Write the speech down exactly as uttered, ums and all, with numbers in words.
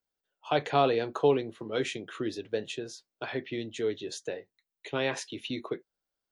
Hi Carly, I'm calling from Ocean Cruise Adventures. I hope you enjoyed your stay. Can I ask you a few quick